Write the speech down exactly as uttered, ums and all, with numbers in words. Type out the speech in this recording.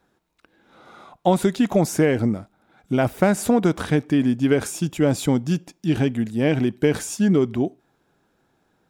En ce qui concerne la façon de traiter les diverses situations dites irrégulières, les persinodaux